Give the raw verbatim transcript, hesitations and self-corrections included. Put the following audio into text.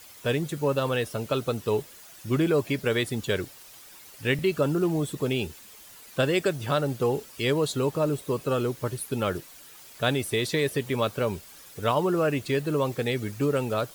తరించిపోదామనే సంకల్పంతో గుడిలోకి ప్రవేశించారు. రెడ్డి కన్నులు మూసుకొని తదేక ధ్యానంతో ఏవో శ్లోకాలు స్తోత్రాలు పఠిస్తున్నాడు. కాని శేషయ్య శెట్టి మాత్రం రాములవారి చేతుల వంకనే విడ్డూరంగా